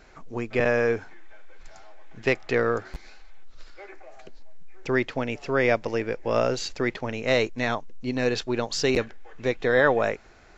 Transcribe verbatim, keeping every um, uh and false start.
we go Victor three twenty-three, I believe it was, three twenty-eight. Now, you notice we don't see a Victor Airweight.